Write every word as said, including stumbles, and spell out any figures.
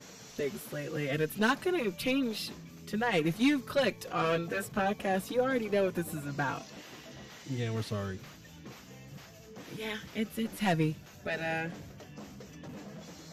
things lately, and it's not going to change tonight. If you've clicked on this podcast, you already know what this is about. Yeah, we're sorry. Yeah, it's it's heavy, but uh